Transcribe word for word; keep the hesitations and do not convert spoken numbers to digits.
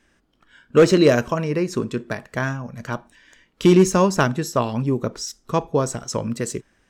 โดยเฉลี่ยข้อนี้ได้ ศูนย์จุดแปดเก้า นะครับ Key Result สามจุดสอง อยู่กับครอบครัวสะสมเจ็ดสิบ